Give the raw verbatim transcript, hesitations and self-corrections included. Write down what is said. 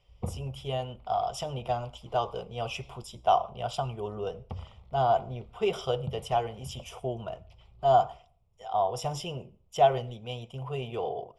今天呃，像你刚刚提到的，你要去普吉岛，你要上游轮，那你会和你的家人一起出门。那呃，我相信家人里面一定会有